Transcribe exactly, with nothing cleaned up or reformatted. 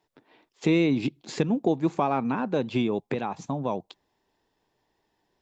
Você você nunca ouviu falar nada de Operação Valquíria?